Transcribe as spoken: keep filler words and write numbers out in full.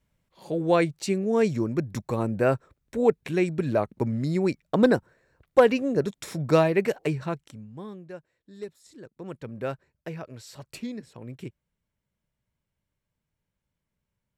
ꯍꯋꯥꯏ-ꯆꯦꯡꯋꯥꯏ ꯌꯣꯟꯕ ꯗꯨꯀꯥꯟꯗ ꯄꯣꯠ ꯂꯩꯕ ꯂꯥꯛꯄ ꯃꯤꯑꯣꯏ ꯑꯃꯅ ꯄꯔꯤꯡ ꯑꯗꯨ ꯊꯨꯒꯥꯏꯔꯒ ꯑꯩꯍꯥꯛꯀꯤ ꯃꯥꯡꯗ ꯂꯦꯞꯁꯤꯜꯂꯛꯄ ꯃꯇꯝꯗ ꯑꯩꯍꯥꯛꯅ ꯁꯥꯊꯤꯅ ꯁꯥꯎꯅꯤꯡꯈꯤ ꯫